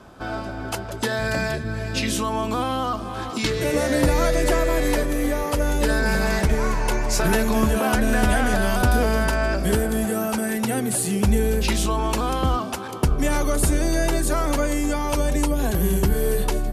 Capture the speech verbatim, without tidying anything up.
Yeah, she's swimming on. Yeah, ça n'est qu'on baby girl, man, y'a me signé. She's swimming on. Me I go sing any song, but you already want it.